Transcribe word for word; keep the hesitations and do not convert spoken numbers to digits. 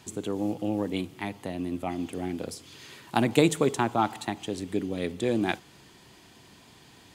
that are already out there in the environment around us. And a gateway type architecture is a good way of doing that.